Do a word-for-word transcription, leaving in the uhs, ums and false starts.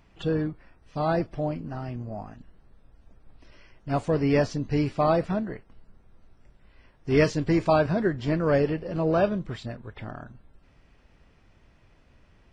to five point nine one. Now for the S and P five hundred. The S and P five hundred generated an eleven percent return.